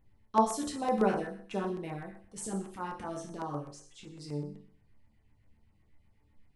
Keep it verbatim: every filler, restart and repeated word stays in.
Also to my brother, Johnny Merrick, the sum of five thousand dollars, she resumed.